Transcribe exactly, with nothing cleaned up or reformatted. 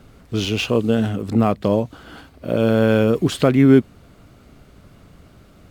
zrzeszone w NATO, e, ustaliły